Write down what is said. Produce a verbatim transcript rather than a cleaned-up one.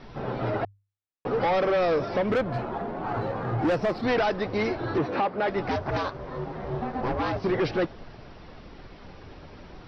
और समृद्ध यशस्वी राज्य की स्थापना की कल्पना भगवान श्री कृष्ण